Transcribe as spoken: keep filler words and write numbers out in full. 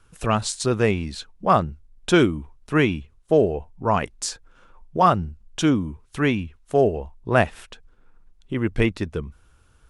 Thrusts are these: one, two, three, four, right. One, two, three, four, left. He repeated them.